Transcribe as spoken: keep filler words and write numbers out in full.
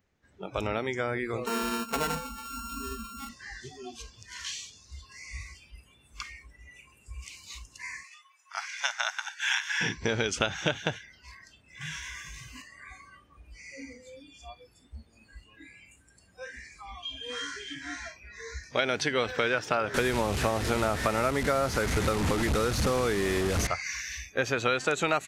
La panorámica aquí con... Ya ves. Bueno chicos, pues ya está, despedimos, vamos a hacer unas panorámicas, a disfrutar un poquito de esto y ya está. Es eso, esta es una